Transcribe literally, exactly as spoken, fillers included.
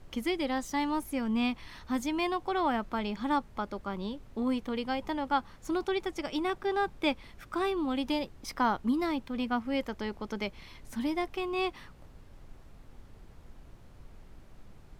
気づいていらっしゃいますよね。初めの頃はやっぱり原っぱとかに多い鳥がいたのが、その鳥たちがいなくなって深い森でしか見ない鳥が増えたということで、それだけね